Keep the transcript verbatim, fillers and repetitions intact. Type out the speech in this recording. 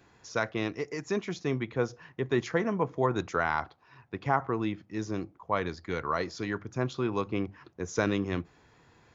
second. It, it's interesting because if they trade him before the draft, the cap relief isn't quite as good, right? So you're potentially looking at sending him